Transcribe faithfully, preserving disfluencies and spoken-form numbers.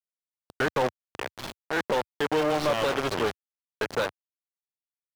Very cold. Very cold. It will warm up later this week.